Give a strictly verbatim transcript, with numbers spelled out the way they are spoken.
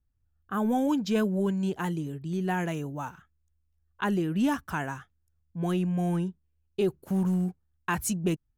Àwọn oúnjẹ wo ni a lè rí lára ẹ̀wà? A lè rí àkàrà, mọ́ínmọ́ín, èkuru àti gbẹ̀gìrì.